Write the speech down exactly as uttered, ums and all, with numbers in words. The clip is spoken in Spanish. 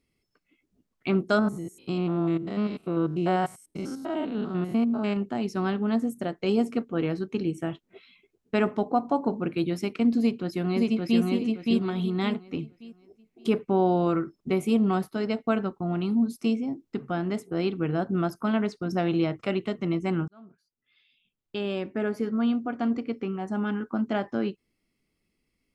Entonces, en metodologías, eso es para lo tomes en cuenta y son algunas estrategias que podrías utilizar, pero poco a poco, porque yo sé que en tu situación es situación difícil, es difícil imaginarte que por decir no estoy de acuerdo con una injusticia, te puedan despedir, ¿verdad? Más con la responsabilidad que ahorita tenés en los hombros. Eh, pero sí es muy importante que tengas a mano el contrato y